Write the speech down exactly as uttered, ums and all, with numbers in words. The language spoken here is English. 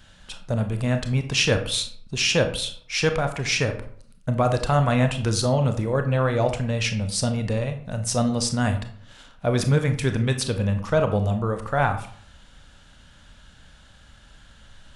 Then I began to meet the ships, the ships, ship after ship, and by the time I entered the zone of the ordinary alternation of sunny day and sunless night, I was moving through the midst of an incredible number of craft.